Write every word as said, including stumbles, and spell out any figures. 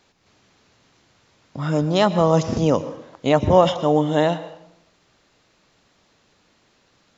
Уже не было сил, я просто уже...